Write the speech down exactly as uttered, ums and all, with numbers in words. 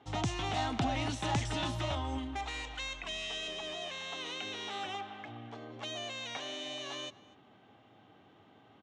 and play the saxophone.